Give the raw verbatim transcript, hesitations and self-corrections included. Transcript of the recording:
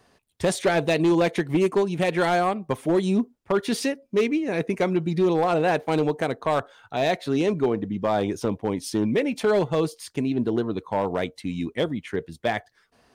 test drive that new electric vehicle you've had your eye on before you purchase it, maybe. I think I'm going to be doing a lot of that, finding what kind of car I actually am going to be buying at some point soon. Many Turo hosts can even deliver the car right to you. Every trip is backed